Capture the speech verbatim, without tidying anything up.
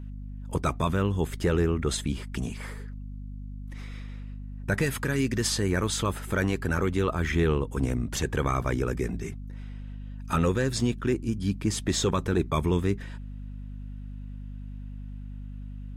Ota Pavel ho vtělil do svých knih. Také v kraji, kde se Jaroslav Franěk narodil a žil, o něm přetrvávají legendy. A nové vznikly i díky spisovateli Pavlovi